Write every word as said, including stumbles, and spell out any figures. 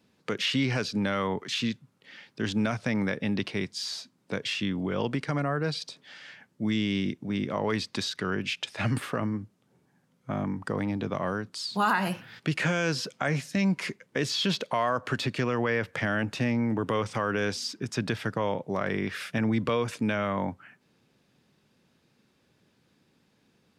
but she has no, she, there's nothing that indicates that she will become an artist. We, we always discouraged them from um, going into the arts. Why? Because I think it's just our particular way of parenting. We're both artists. It's a difficult life. And we both know